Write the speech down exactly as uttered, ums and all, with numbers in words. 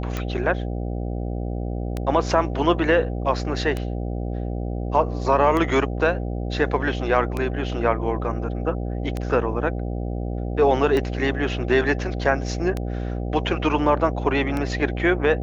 bu fikirler. Ama sen bunu bile aslında şey ha, zararlı görüp de şey yapabiliyorsun, yargılayabiliyorsun yargı organlarında iktidar olarak ve onları etkileyebiliyorsun. Devletin kendisini bu tür durumlardan koruyabilmesi gerekiyor ve